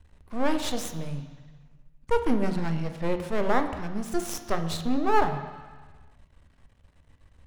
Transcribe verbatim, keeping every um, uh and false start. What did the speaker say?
Gracious me! Nothing that I have heard for a long time has astonished me more.